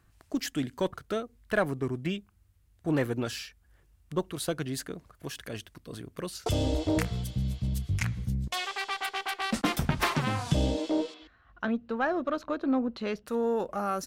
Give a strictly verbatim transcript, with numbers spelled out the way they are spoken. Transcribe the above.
кучето или котката трябва да роди поне веднъж. Доктор Сакаджийска, какво ще кажете по този въпрос? Ами това е въпрос, който много често а,